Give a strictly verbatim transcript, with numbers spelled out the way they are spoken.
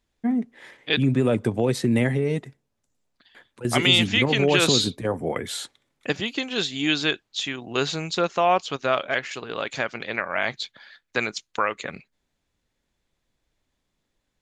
Right? It, You can be like the voice in their head, but is I it, is mean, it if you your can voice or is just it their voice? if you can just use it to listen to thoughts without actually like having to interact, then it's broken.